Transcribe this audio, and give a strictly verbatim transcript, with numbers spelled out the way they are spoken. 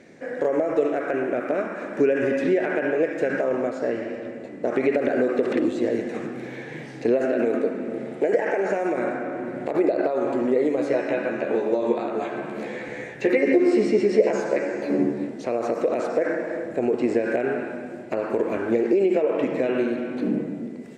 Ramadan akan apa? Bulan Hijriah akan mengejar tahun Masehi. Tapi kita tidak nutup di usia itu. Jelas tidak nutup. Nanti akan sama. Tapi tidak tahu dunia ini masih ada kan? Wallahu a'lam. Jadi itu sisi-sisi aspek. Salah satu aspek kemukjizatan Al-Quran. Yang ini kalau digali